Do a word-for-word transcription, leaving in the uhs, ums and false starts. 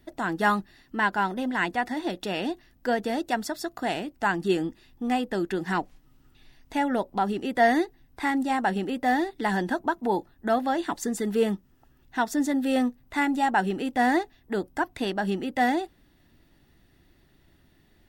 toàn dân, mà còn đem lại cho thế hệ trẻ cơ chế chăm sóc sức khỏe toàn diện ngay từ trường học. Theo luật bảo hiểm y tế, tham gia bảo hiểm y tế là hình thức bắt buộc đối với học sinh sinh viên. Học sinh sinh viên tham gia bảo hiểm y tế được cấp thẻ bảo hiểm y tế